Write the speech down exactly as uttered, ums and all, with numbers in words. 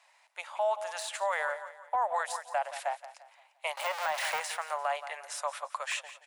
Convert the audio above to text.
Behold the destroyer, or words to that effect, and hid my face from the light in the sofa cushion.